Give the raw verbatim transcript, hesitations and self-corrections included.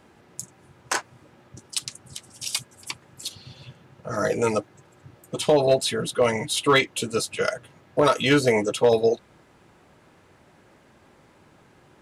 Alright, and then the, the twelve volts here is going straight to this jack. We're not using the twelve volt